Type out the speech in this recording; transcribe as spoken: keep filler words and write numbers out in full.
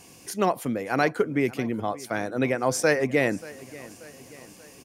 It's not for me, and I couldn't be a Kingdom Hearts fan. And again, I'll say it again.